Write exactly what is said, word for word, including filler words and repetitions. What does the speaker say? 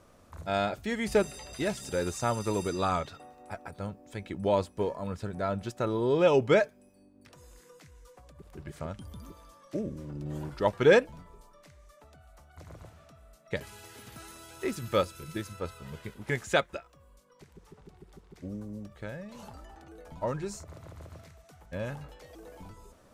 Uh, a few of you said yesterday the sound was a little bit loud. I, I don't think it was, but I'm going to turn it down just a little bit. Should be fine. Ooh, drop it in. Okay. Decent first spin, decent first spin. We can, we can accept that. Okay. Oranges. Yeah.